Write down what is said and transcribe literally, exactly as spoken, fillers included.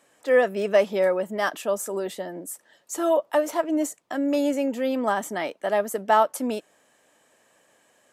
Doctor Aviva here with Natural Solutions. So I was having this amazing dream last night that I was about to meet